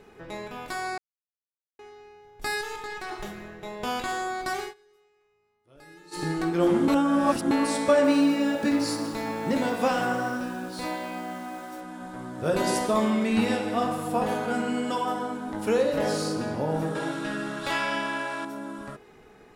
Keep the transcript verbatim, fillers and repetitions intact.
Wessen Grundkraft bei mir bist, nimmer weiß, weil's dann mir erfachen noch fressen hat.